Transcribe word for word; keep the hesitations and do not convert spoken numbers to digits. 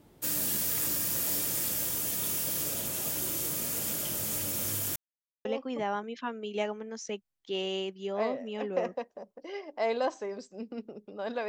Yo le cuidaba a mi familia como no sé qué, Dios mío, luego. En los Sims, no en la